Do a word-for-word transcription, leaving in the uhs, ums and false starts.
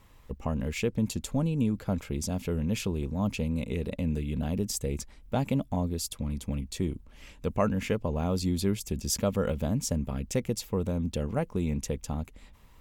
The partner shipped into twenty new countries after initially launching it in the United States back in August twenty twenty-two. The partnership allows users to discover events and buy tickets for them directly in TikTok,